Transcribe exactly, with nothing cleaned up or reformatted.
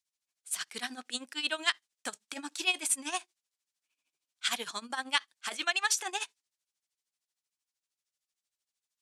桜のピンク色がとっても綺麗ですね。春本番が始まりましたね。